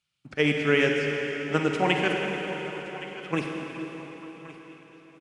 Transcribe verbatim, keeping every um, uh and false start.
Patriots. And then the twenty-fifth. twenty